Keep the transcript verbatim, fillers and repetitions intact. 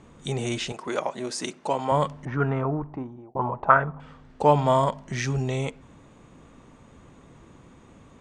in Haitian Creole. You say comment journée ou te. One more time. Comment journée